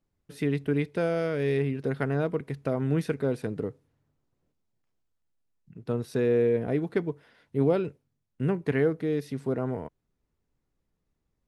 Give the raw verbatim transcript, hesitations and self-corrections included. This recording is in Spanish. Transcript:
Si eres turista, es irte al Haneda porque está muy cerca del centro. Entonces, ahí busqué, po. Igual, no creo que si fuéramos